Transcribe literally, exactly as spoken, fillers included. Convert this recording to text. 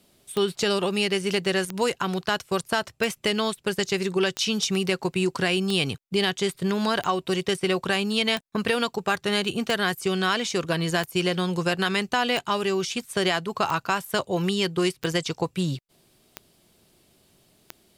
Sul celor o mie de zile de război a mutat forțat peste nouăsprezece virgulă cinci mii de copii ucrainieni. Din acest număr, autoritățile ucrainiene, împreună cu partenerii internaționali și organizațiile non-guvernamentale, au reușit să readucă acasă o mie doisprezece copii.